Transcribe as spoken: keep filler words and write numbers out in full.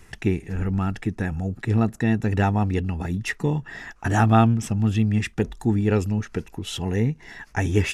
hromádky té mouky hladké, tak dávám jedno vajíčko a dávám samozřejmě špetku, výraznou špetku soli a ještě